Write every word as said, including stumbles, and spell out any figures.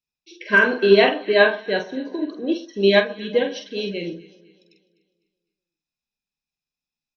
kann er der Versuchung nicht mehr widerstehen.